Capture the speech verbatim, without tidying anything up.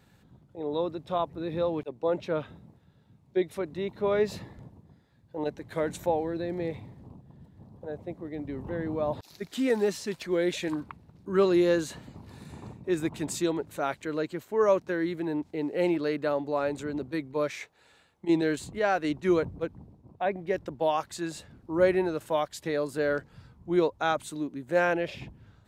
I'm gonna load the top of the hill with a bunch of Bigfoot decoys and let the cards fall where they may. And I think we're gonna do very well. The key in this situation really is is the concealment factor. Like if we're out there even in, in any lay down blinds or in the big bush, I mean there's, yeah, they do it, but I can get the boxes right into the foxtails there. We'll absolutely vanish.